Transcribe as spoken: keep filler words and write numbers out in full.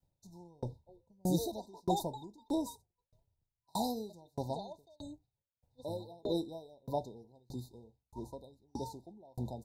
Du, siehst du, dass ich nicht verblutet bist? Alter, wo war ich? Äh, ja, äh, ja, ja, warte, kann ich dich, äh, ich wollte eigentlich irgendwie, dass du rumlaufen kannst.